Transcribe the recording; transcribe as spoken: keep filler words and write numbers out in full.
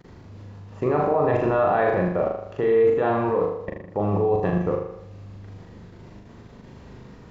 Singapore National Eye Centre, Kay Siang Road and Punggol Central.